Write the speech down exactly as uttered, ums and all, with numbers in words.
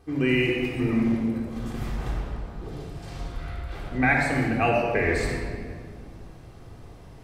the mm, maximum health base